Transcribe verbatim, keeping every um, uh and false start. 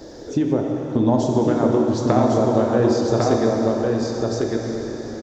Ativa do nosso governador do estado, através da Secretaria